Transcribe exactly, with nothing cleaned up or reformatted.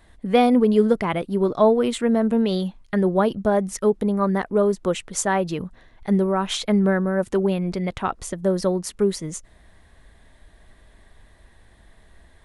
Then, when you look at it, you will always remember me, and the white buds opening on that rose bush beside you, and the rush and murmur of the wind in the tops of those old spruces.